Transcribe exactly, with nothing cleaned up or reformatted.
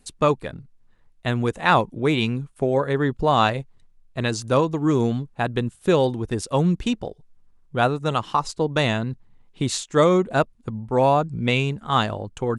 spoken, and without waiting for a reply, and as though the room had been filled with his own people, rather than a hostile band, he strode up the broad main aisle toward